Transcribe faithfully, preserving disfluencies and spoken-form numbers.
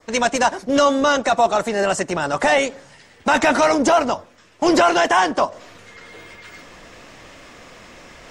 Di mattina non manca poco alla fine della settimana, ok? Manca ancora un giorno! Un giorno è tanto!